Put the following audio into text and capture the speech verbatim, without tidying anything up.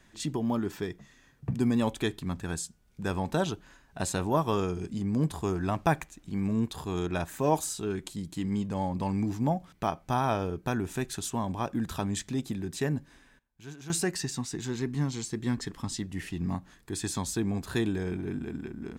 Si pour moi le fait, de manière en tout cas qui m'intéresse davantage, à savoir, euh, il montre l'impact, il montre euh, la force euh, qui, qui est mise dans, dans le mouvement, pas, pas, euh, pas le fait que ce soit un bras ultra musclé qui le tienne. Je, je sais que c'est censé, je, j'ai bien, je sais bien que c'est le principe du film, hein, que c'est censé montrer le, le, le, le,